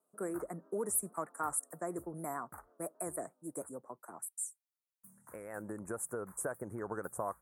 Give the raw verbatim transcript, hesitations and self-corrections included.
Agreed, an Odyssey podcast available now wherever you get your podcasts. And in just a second here, we're going to talk